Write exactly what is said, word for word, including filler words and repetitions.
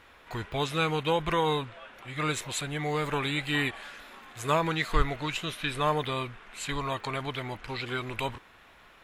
koji poznajemo dobro, igrali smo sa njima u Euroligi, znamo njihove mogućnosti i znamo da sigurno ako ne budemo pružili jednu dobru